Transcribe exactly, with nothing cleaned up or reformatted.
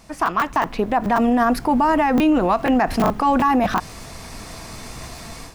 สามารถจัดทริปแบบดำน้ำสกูบ้าไดวิ่งหรือว่าเป็นแบบสโนว์เกิลได้ไหมคะ